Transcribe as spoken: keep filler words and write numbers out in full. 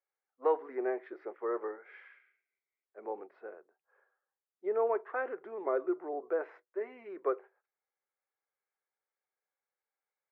Lovely and anxious and forever, shh, a moment said, You know, I try to do my liberal best day, but